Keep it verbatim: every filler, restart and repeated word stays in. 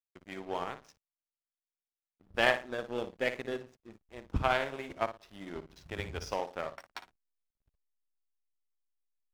if you want. That level of decadence is entirely up to you. I'm just getting the salt out.